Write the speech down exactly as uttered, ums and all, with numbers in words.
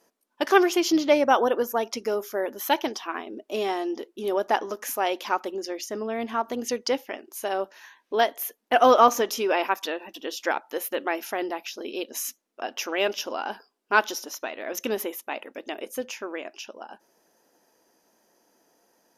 a conversation today about what it was like to go for the second time and, you know, what that looks like, how things are similar and how things are different. So let's, oh, also too, I have to have to just drop this, that my friend actually ate a, a tarantula, not just a spider. I was going to say spider, but no, it's a tarantula.